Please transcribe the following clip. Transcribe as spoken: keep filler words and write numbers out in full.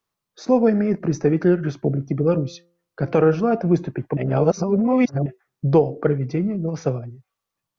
Слово имеет представитель Республики Беларусь, который желает выступить по голосованию до проведения голосования.